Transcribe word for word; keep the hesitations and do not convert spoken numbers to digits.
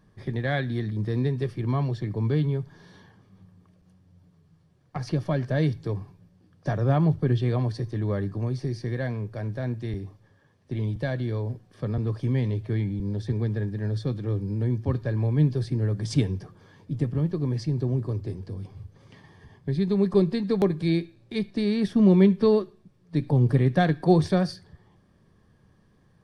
El general y el intendente firmamos el convenio. Hacía falta esto. Tardamos, pero llegamos a este lugar. Y como dice ese gran cantante trinitario Fernando Jiménez, que hoy no se encuentra entre nosotros, no importa el momento, sino lo que siento. Y te prometo que me siento muy contento hoy. Me siento muy contento porque este es un momento de concretar cosas